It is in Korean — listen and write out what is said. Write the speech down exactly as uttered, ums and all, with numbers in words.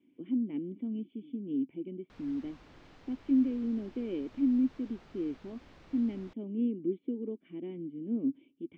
한 남성의 시신이 발견됐습니다. 박싱데이는 어제 펜미스 비치에서 한 남성이 물속으로 가라앉은 후 이